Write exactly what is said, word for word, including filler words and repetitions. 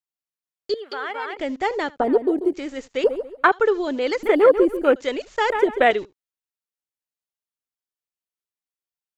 ఈ వారానికంతా నా పని పూర్తి చేసేస్తే అప్పుడు ఓ నెల సెలవు తీసుకోవచ్చని సార్ చెప్పారు.